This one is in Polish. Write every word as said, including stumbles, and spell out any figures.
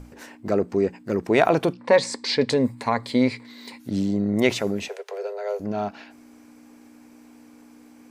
galopuje, galopuje, ale to też z przyczyn takich i nie chciałbym się wypowiadać na, na